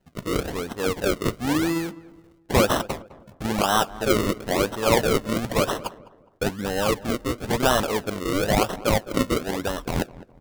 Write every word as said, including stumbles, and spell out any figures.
If you just do not open marginal open, just ignore people, we're not open wall stuff, people we don't